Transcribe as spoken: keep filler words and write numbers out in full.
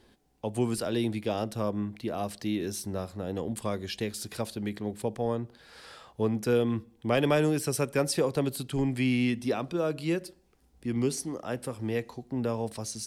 obwohl wir es alle irgendwie geahnt haben, die AfD ist nach einer Umfrage stärkste Kraft in Mecklenburg-Vorpommern. Und ähm, meine Meinung ist, das hat ganz viel auch damit zu tun, wie die Ampel agiert. Wir müssen einfach mehr gucken darauf, was ist